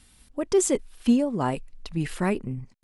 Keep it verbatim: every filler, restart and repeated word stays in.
What does it feel like to be frightened?